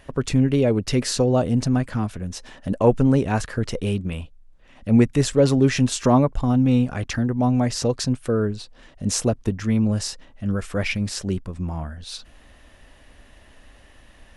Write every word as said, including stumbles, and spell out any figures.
opportunity, I would take Sola into my confidence and openly ask her to aid me. And with this resolution strong upon me, I turned among my silks and furs and slept the dreamless and refreshing sleep of Mars.